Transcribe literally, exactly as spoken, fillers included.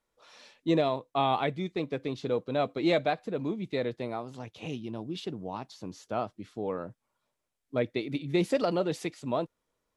you know, uh, I do think that things should open up. But yeah, back to the movie theater thing. I was like, hey, you know, we should watch some stuff before. Like they they said another six months.